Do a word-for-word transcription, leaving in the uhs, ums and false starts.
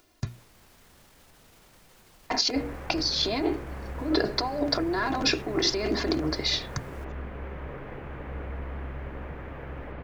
Meitsje kinst sjen hoe't it tal tornado's oer de steaten ferdield is.